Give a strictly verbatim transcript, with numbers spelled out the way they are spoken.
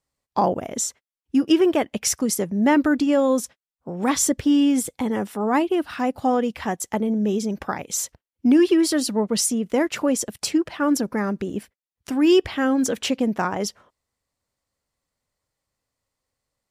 always. You even get exclusive member deals, recipes, and a variety of high-quality cuts at an amazing price. New users will receive their choice of two pounds of ground beef, three pounds of chicken thighs,